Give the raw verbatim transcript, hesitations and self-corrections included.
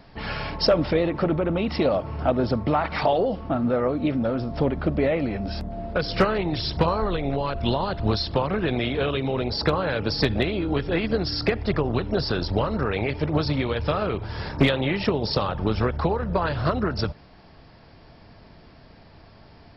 Some feared it could have been a meteor, others a black hole, and there are even those that thought it could be aliens. A strange spiralling white light was spotted in the early morning sky over Sydney, with even sceptical witnesses wondering if it was a U F O. The unusual sight was recorded by hundreds of